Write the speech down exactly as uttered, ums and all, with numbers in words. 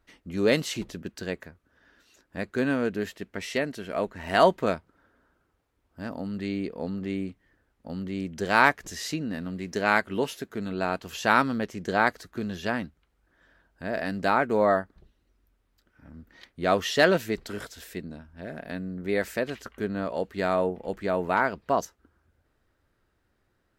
Juentie te betrekken. He, kunnen we dus de patiënt dus ook helpen he, om, die, om, die, om die draak te zien en om die draak los te kunnen laten of samen met die draak te kunnen zijn. He, en daardoor um, jouzelf weer terug te vinden he, en weer verder te kunnen op, jou, op jouw ware pad.